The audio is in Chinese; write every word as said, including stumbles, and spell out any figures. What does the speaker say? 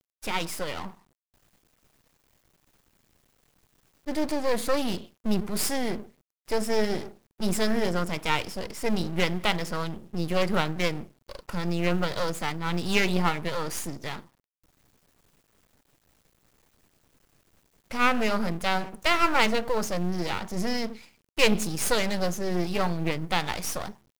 加一岁哦。对对对对，所以你不是就是你生日的时候才加一岁，是你元旦的时候你就会突然变，可能你原本二三，然后你一月一号你变二四这样。他没有很这样，但他们还是过生日啊，只是变几岁那个是用元旦来算。